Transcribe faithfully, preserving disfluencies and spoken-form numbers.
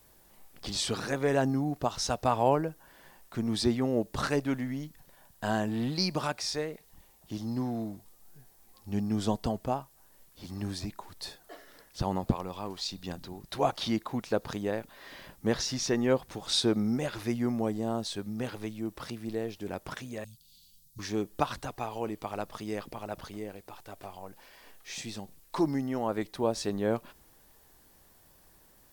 qu'il se révèle à nous par sa parole, que nous ayons auprès de lui un libre accès. Il nous, ne nous entend pas, il nous écoute. Ça, on en parlera aussi bientôt. Toi qui écoutes la prière, merci Seigneur pour ce merveilleux moyen, ce merveilleux privilège de la prière. Je, par ta parole et par la prière, par la prière et par ta parole, je suis en communion avec toi, Seigneur.